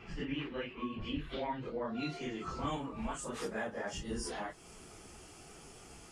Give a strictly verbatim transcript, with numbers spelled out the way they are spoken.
to be like a deformed or mutated clone, much like the Bad Batch is act.